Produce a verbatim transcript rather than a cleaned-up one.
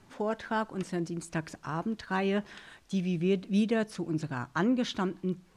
Vortrag unserer Dienstagsabendreihe, die wir wieder zu unserer angestammten